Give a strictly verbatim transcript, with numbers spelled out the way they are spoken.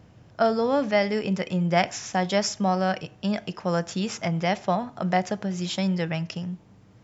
A lower value in the index suggests smaller inequalities and therefore a better position in the ranking